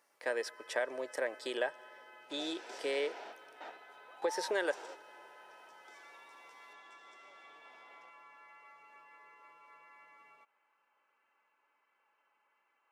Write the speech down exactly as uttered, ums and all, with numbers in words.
de escuchar, muy tranquila, y que pues es una de las